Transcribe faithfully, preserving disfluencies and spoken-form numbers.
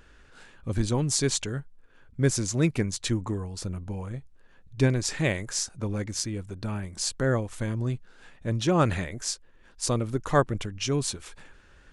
Of his own sister, Missus Lincoln's two girls and a boy, Dennis Hanks, the legacy of the dying Sparrow family, and John Hanks, son of the carpenter Joseph,